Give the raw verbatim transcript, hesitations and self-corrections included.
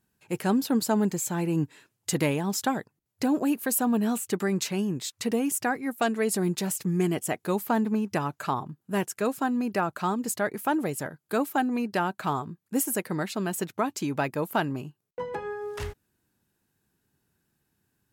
It comes from someone deciding, today I'll start. Don't wait for someone else to bring change. Today, start your fundraiser in just minutes at go fund me dot com. That's go fund me dot com to start your fundraiser. go fund me dot com. This is a commercial message brought to you by GoFundMe.